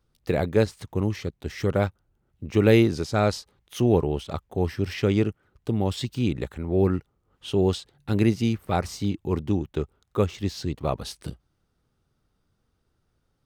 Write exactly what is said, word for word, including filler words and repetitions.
ترے اگست کُنوُہ شیتھ تہٕ شُراہ جُلے زٕ ساس ژور اوس اکھ کٲشُر شٲعر تہٕ موسیقی لیکھن وول سُہ اوس انگریزی، فارسی، اُردو تہٕ کٲشرِ سۭتۍ وابستہٕ۔